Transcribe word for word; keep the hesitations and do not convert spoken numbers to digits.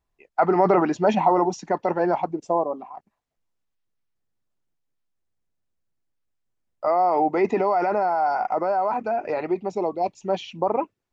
قبل ما اضرب السماش احاول ابص كده بطرف عيني لو حد بيصور ولا حاجه. اه وبقيت اللي هو، قال انا اضيع واحده يعني، بقيت مثلا لو ضيعت سماش بره